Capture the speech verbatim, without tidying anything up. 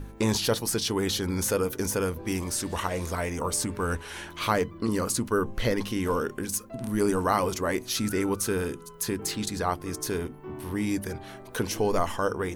in stressful situations instead of instead of being super high anxiety or super high, you know, super panicky or just really aroused, right? She's able to to teach these athletes to breathe and control that heart rate.